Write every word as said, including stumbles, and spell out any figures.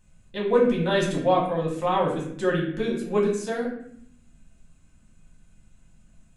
It wouldn't be nice to walk over the flowers with dirty boots, would it, sir?